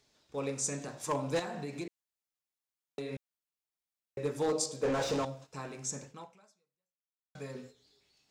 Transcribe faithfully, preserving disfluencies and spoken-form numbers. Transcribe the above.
polling center. From there, they get the, the votes to the national tallying center. Now, class, we have the